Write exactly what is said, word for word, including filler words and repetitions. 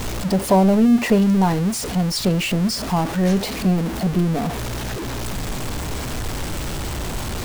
The following train lines and stations operate in Aduna.